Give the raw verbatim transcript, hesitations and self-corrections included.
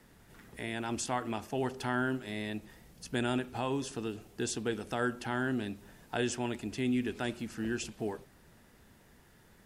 and I'm starting my fourth term, and it's been unopposed for the, this will be the third term, and I just want to continue to thank you for your support.